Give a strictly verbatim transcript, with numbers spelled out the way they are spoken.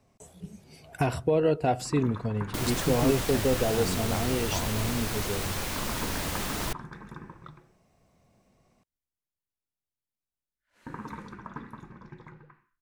اخبار را تفسیر می‌کنید، دیدگاه‌های خود را در رسانه‌های اجتماعی می‌گذارید.